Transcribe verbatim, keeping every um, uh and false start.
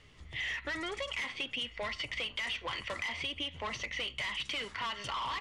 Removing S C P four sixty-eight dash one from S C P four sixty-eight dash two causes all